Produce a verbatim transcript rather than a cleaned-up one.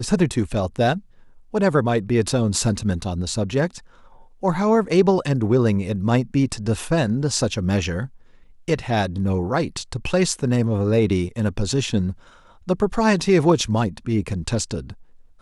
The other two felt that, whatever might be its own sentiment on the subject, or however able and willing it might be to defend such a measure, it had no right to place the name of a lady in a position the propriety of which might be contested.